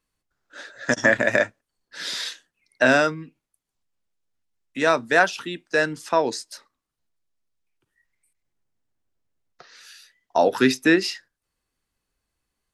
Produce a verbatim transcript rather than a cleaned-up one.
ähm, ja, wer schrieb denn Faust? Auch richtig.